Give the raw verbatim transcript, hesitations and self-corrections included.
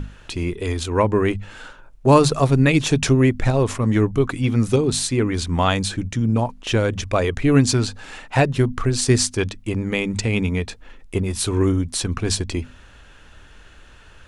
T A's robbery was of a nature to repel from your book even those serious minds who do not judge by appearances, had you persisted in maintaining it in its rude simplicity.